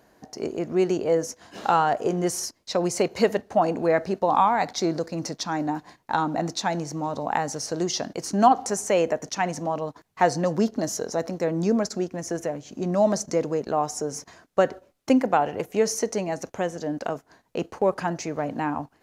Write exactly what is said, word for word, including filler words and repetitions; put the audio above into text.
It really is uh, in this, shall we say, pivot point where people are actually looking to China um, and the Chinese model as a solution. It's not to say that the Chinese model has no weaknesses. I think there are numerous weaknesses, there are enormous deadweight losses. But think about it, if you're sitting as the president of a poor country right now,